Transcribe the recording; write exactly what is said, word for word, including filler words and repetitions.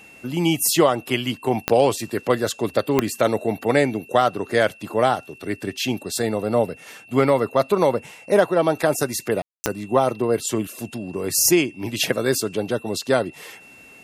L'inizio anche lì Composite, poi gli ascoltatori stanno componendo un quadro che è articolato, tre tre cinque sei nove nove due nove quattro nove, era quella mancanza di speranza, di sguardo verso il futuro. E se, mi diceva adesso Gian Giacomo Schiavi,